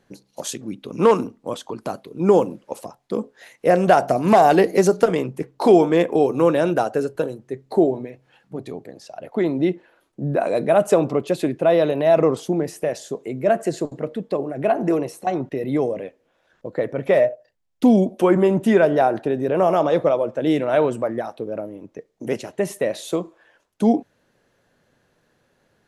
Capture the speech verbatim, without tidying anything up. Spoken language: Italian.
ho seguito, non ho ascoltato, non ho fatto, è andata male esattamente come, o non è andata esattamente come potevo pensare. Quindi, da, grazie a un processo di trial and error su me stesso e grazie soprattutto a una grande onestà interiore, ok? Perché tu puoi mentire agli altri e dire no, no, ma io quella volta lì non avevo sbagliato veramente. Invece a te stesso, tu